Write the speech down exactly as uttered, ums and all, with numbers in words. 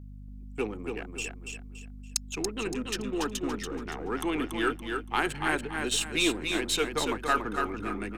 fill in the gaps. So we're going to do two more tours right now. We're going to hear, I've had this feeling, I said Thelma Carpenter was going to make